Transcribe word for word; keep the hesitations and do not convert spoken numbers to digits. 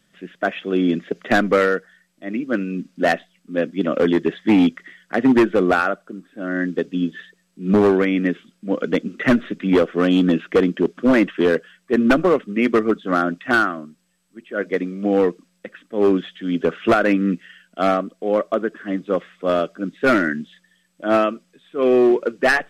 especially in September and even last, you know, earlier this week, I think there's a lot of concern that these more rain is, more, the intensity of rain is getting to a point where there are a number of neighborhoods around town which are getting more exposed to either flooding um, or other kinds of uh, concerns. Um, so that's